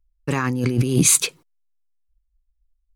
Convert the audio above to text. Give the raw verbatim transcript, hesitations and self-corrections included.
bránili výjsť.